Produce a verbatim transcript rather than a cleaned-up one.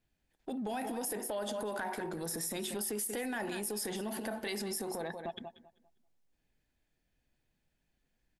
O bom é que você pode colocar aquilo que você sente, você externaliza, ou seja, não fica preso em seu coração.